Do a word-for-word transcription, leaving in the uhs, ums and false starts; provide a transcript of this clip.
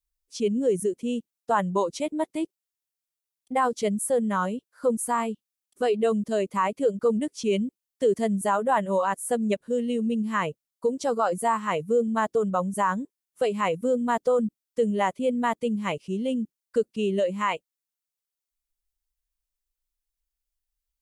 Chiến người dự thi, toàn bộ chết mất tích. Đao Chấn Sơn nói, không sai. Vậy đồng thời Thái Thượng công đức chiến, Tử Thần giáo đoàn ồ ạt xâm nhập hư lưu Minh Hải, cũng cho gọi ra Hải Vương Ma Tôn bóng dáng. Vậy Hải Vương Ma Tôn, từng là thiên ma tinh hải khí linh, cực kỳ lợi hại.